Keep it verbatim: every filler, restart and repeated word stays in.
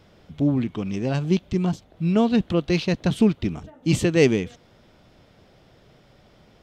público ni de las víctimas no desprotege a estas últimas y se debe